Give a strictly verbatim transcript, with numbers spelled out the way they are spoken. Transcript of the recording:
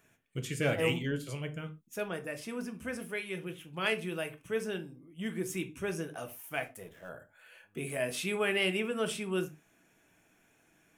What'd she say, like and, eight years or something like that? Something like that. She was in prison for eight years, which, mind you, like prison, you could see prison affected her. Because she went in, even though she was